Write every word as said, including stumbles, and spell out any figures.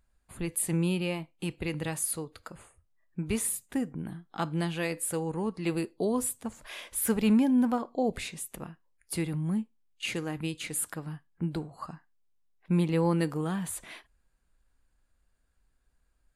лицемерия и предрассудков. Бесстыдно обнажается уродливый остов современного общества, тюрьмы человеческого духа. Миллионы глаз